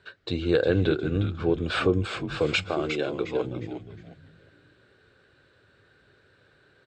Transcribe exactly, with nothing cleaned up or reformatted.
Die hier endeten, wurden fünf von Spaniern gewonnen.